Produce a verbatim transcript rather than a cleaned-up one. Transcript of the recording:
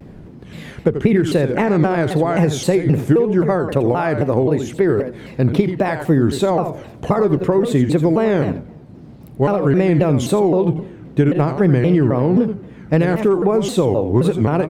But Peter said, Ananias, why has Satan filled your heart to lie to the Holy Spirit and keep back for yourself part of the proceeds of the land? While it remained unsold, did it not remain your own? And after it was sold, was it not